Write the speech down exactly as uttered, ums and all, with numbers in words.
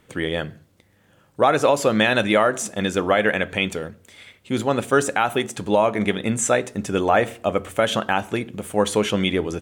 three a.m. Rod is also a man of the arts and is a writer and a painter. He was one of the first athletes to blog and give an insight into the life of a professional athlete before social media was a